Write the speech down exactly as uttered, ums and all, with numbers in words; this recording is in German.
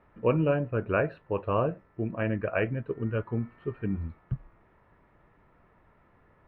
Online-Vergleichsportal, um eine geeignete Unterkunft zu finden.